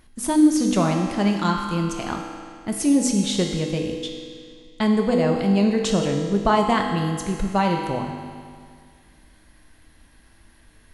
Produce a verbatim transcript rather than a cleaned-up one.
The son was to join, cutting off the entail, as soon as he should be of age, and the widow and younger children would by that means be provided for.